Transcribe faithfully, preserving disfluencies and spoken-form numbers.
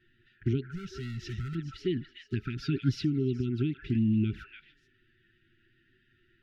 Je te dis, c'est, c'est vraiment difficile de faire ça ici au Nouveau-Brunswick, puis le